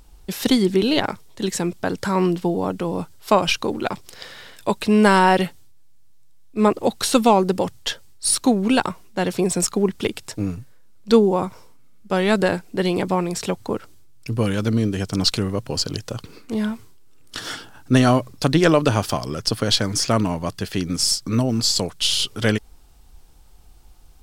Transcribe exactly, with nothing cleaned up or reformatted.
frivilliga, till exempel tandvård och förskola. Och när man också valde bort skola, där det finns en skolplikt, mm. då började det ringa varningsklockor. Då började myndigheterna skruva på sig lite. Ja. När jag tar del av det här fallet så får jag känslan av att det finns någon sorts religion